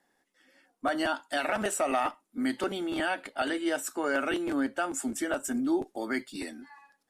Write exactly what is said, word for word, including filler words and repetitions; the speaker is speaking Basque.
Baina, erran bezala, metonimiak alegiazko erreinuetan funtzionatzen du hobekien.